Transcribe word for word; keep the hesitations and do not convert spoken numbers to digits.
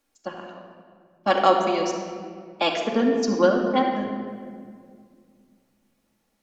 style. But obviously, accidents will happen.